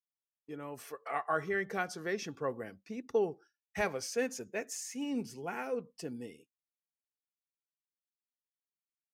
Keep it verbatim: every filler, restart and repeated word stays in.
you know, for our, our hearing conservation program. People have a sense that that seems loud to me.